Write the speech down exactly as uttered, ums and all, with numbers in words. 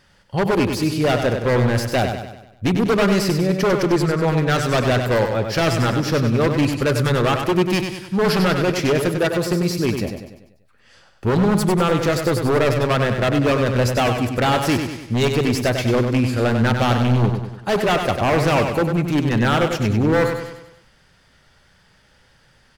Hovorí psychiatr Paul Nestad. Vybudovanie si niečo, čo by sme mohli nazvať ako čas na duševný oddych pred zmenou aktivity, môže mať väčší efekt, ako si myslíte. Pomôcť by mali často zdôrazňované pravidelné prestávky v práci, niekedy stačí oddych len na pár minút. Aj krátka pauza od kognitívne náročných úloh